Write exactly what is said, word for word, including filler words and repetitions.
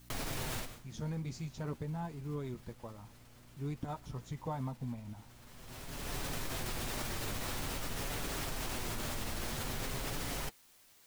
Gizonen bizi itxaropena hirurogei urtekoa da, hirurogeita zortzikoa emakumeena.